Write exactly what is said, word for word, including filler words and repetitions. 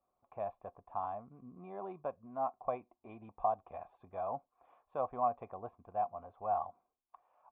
cast at the time, nearly but not quite eighty podcasts ago. So if you want to take a listen to that one as well.